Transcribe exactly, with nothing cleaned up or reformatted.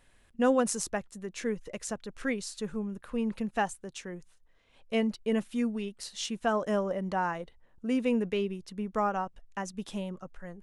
No one suspected the truth except a priest to whom the queen confessed the truth, and in a few weeks she fell ill and died, leaving the baby to be brought up as became a prince.